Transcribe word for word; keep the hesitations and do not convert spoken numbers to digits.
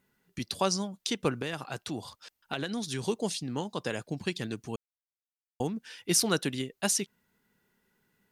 Depuis trois ans, Keppelber à Tours. À l'annonce du reconfinement, quand elle a compris qu'elle ne pourrait pas rester à Rome, et son atelier assez